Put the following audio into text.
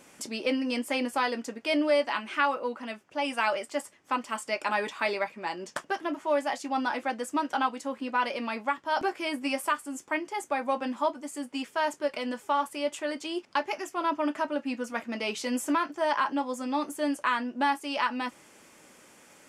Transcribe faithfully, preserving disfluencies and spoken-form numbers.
to be in the insane asylum to begin with and how it all kind of plays out. It's just fantastic and I would highly recommend. Book number four is actually one that I've read this month and I'll be talking about it in my wrap-up. Book is The Assassin's Apprentice by Robin Hobb. This is the first book in the Farseer trilogy. I picked this one up on a couple of people's recommendations. Samantha at Novels and Nonsense and Mercy at Mercy